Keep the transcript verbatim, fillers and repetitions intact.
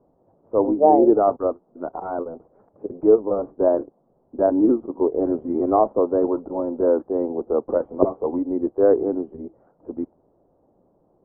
So we right. needed our brothers in the island to give us that that musical energy, and also they were doing their thing with the oppression. Also, we needed their energy to be